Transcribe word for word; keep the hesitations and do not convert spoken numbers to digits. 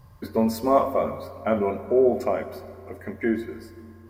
Used on smartphones and on all types of computers.